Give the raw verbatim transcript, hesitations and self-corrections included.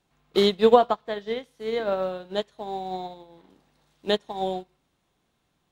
Et bureau à partager, c'est euh, mettre en, mettre en